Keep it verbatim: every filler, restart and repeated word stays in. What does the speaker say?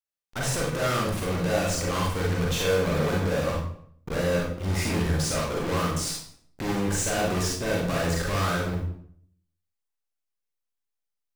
I stepped down from the desk and offered him a chair by the window, where he seated himself at once, being sadly sped by his crime.